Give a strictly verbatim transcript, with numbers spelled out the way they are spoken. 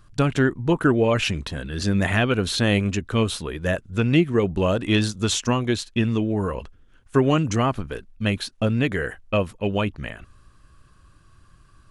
Doctor Booker Washington is in the habit of saying jocosely that the Negro blood is the strongest in the world, for one drop of it makes a nigger of a white man.